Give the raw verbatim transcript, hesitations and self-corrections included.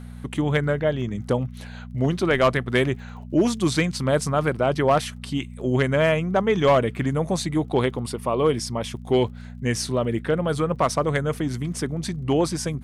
do que o Renan Gallina. Então, muito legal o tempo dele. Os duzentos metros, na verdade, eu acho que o Renan é ainda melhor. É que ele não conseguiu correr, como você falou, ele se machucou nesse Sul-Americano, mas o ano passado o Renan fez vinte segundos e doze centavos.